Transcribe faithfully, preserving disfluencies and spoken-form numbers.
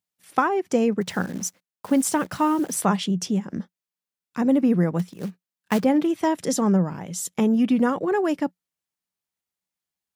Five-day returns. Quince.com slash ETM. I'm going to be real with you. Identity theft is on the rise, and you do not want to wake up